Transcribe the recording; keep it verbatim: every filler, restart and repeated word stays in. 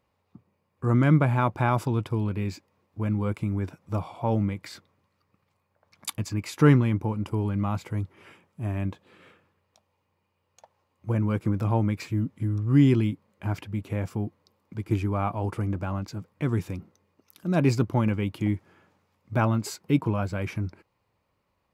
Remember how powerful a tool it is when working with the whole mix. It's an extremely important tool in mastering, and when working with the whole mix, you, you really have to be careful because you are altering the balance of everything. And that is the point of E Q: balance, equalization.